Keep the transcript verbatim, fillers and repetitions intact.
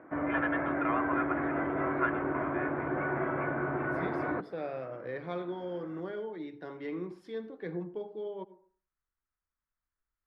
Claramente un trabajo que apareció en los últimos años, por lo que decís. Sí, sí, o sea, es algo nuevo y también siento que es un poco